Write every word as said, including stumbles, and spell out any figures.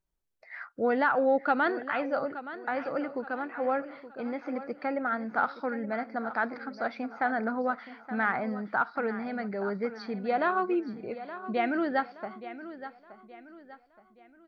ولا وكمان عايزه اقول عايزه اقول لك وكمان حوار الناس اللي بتتكلم عن تاخر البنات لما تعدي خمسة وعشرين سنه، اللي هو مع ان تاخر ان هي ما اتجوزتش، يا لهوي بي- بيعملوا زفه.